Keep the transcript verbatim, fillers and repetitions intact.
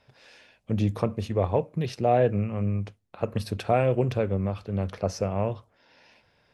Und die konnte mich überhaupt nicht leiden und hat mich total runtergemacht in der Klasse auch.